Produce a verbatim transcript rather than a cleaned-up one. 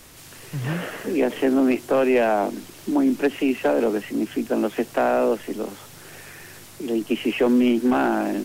Uh-huh. Y haciendo una historia muy imprecisa de lo que significan los estados y los y la Inquisición misma en,